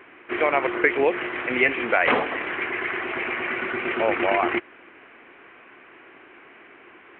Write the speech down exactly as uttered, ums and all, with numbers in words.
Go and have a quick look in the engine bay. Oh my.